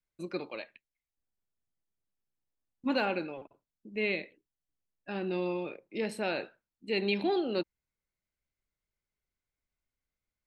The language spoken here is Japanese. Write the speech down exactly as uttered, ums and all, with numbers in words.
続くの、これ。まだあるの。で、あの、いやさ、じゃあ日本の